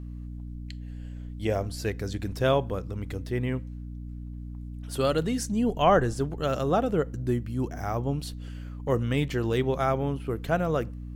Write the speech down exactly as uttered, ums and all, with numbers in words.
Yeah, I'm sick, as you can tell, but let me continue. So out of these new artists, a lot of their debut albums or major label albums were kind of like